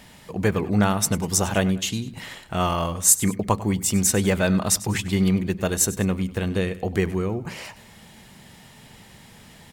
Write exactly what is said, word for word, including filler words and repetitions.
objevil u nás nebo v zahraničí s tím opakujícím se jevem a zpožděním, kdy tady se ty nový trendy objevujou.